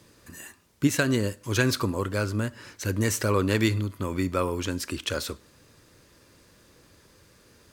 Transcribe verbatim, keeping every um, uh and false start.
Písanie o ženskom orgazme sa dnes stalo nevyhnutnou výbavou ženských časov.